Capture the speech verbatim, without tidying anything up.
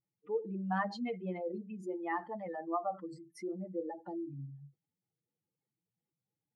L'immagine viene ridisegnata nella nuova posizione della pallina.